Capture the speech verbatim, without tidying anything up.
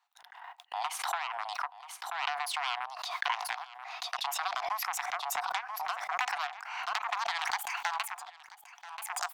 L'estro-harmonique, l'estro-invention harmonique, est une série de douze concertos, une série de quatre violons, accompagnés par un orchestre et une basse continue.